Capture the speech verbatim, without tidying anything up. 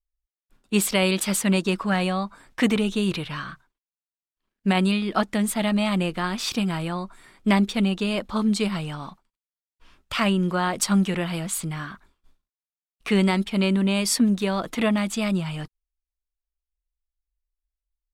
이스라엘 자손에게 고하여 그들에게 이르라. 만일 어떤 사람의 아내가 실행하여 남편에게 범죄하여 타인과 정교를 하였으나 그 남편의 눈에 숨겨 드러나지 아니하였